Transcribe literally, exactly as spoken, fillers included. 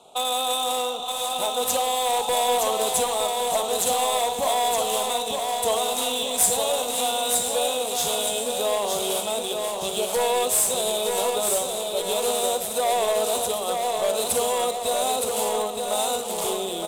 همه جا بار تو همه جا پای منی تو انیس قلب شیدای منی دیگه غصه ندارم و گرفتار تو کار تو درمون من بی